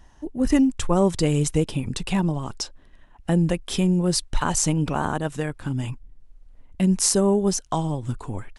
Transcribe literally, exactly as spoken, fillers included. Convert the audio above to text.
Within twelve days they came to Camelot, and the king was passing glad of their coming, and so was all the court.